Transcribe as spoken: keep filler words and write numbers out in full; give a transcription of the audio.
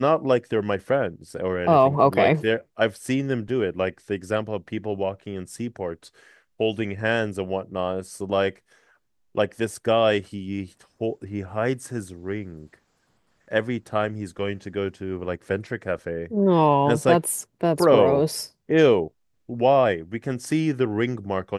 not like they're my friends or anything. Oh, okay. Like they're, I've seen them do it. Like the example of people walking in seaports, holding hands and whatnot. So like, like this guy, he he hides his ring every time he's going to go to like Venture Cafe. And Oh, it's like, that's that's bro, gross. ew, why? We can see the ring mark on